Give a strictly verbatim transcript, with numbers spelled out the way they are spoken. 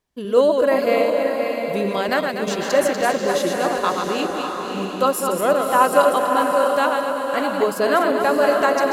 लोक रे हे, विमानांत कुशीच्या सिटार बशिल्लो खापरी म्हूण तो सरळ ताजो अपमान करता आनी बसना म्हणटा मरे ताचे